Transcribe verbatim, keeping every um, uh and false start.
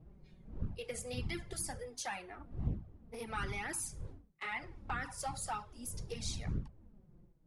It is native to southern China, the Himalayas, and parts of Southeast Asia.